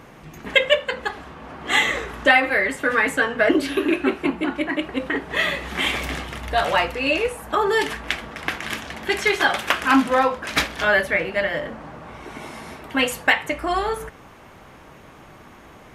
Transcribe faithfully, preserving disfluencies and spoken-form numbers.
Diapers for my son Benji. Got wipies. Oh look. Fix yourself. I'm broke. Oh, that's right. You gotta. My spectacles.